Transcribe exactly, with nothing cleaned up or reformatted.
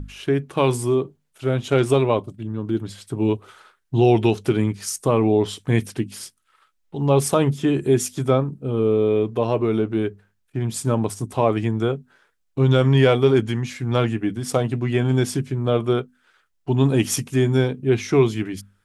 şey tarzı franchise'lar vardır. Bilmiyorum, bilir misin? İşte bu Lord of the Rings, Star Wars, Matrix. Bunlar sanki eskiden e, daha böyle bir film sinemasının tarihinde önemli yerler edinmiş filmler gibiydi. Sanki bu yeni nesil filmlerde bunun eksikliğini yaşıyoruz gibiyiz.